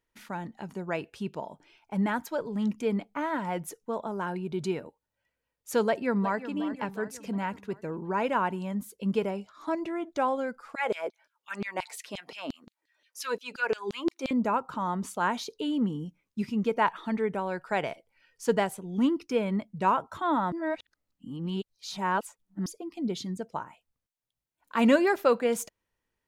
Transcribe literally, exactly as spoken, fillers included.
front of the right people. And that's what LinkedIn ads will allow you to do. So let your marketing let your market, efforts market, connect market, with market. the right audience and get a one hundred dollars credit on your next campaign. So if you go to linkedin.com slash Amy, you can get that one hundred dollars credit. So that's linkedin.com. Amy Chats and conditions apply. I know you're focused